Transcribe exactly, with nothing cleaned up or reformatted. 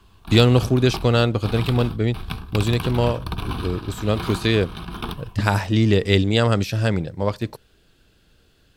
بیان اونو خوردش کنن، به خاطر اینکه ما ببین موضوع اینه که ما اصولا پروسه تحلیل علمی هم همیشه همینه. ما وقتی